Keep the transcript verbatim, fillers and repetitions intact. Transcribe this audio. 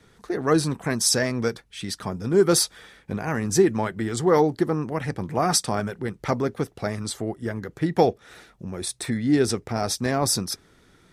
Claire Rosenkrantz saying that she's kinda nervous, and R N Z might be as well, given what happened last time it went public with plans for younger people. Almost two years have passed now since